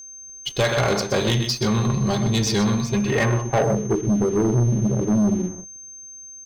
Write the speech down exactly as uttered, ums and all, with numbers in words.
Stärker als bei Lithium und Magnesium sind die Ähnlichkeiten zwischen Beryllium und Aluminium.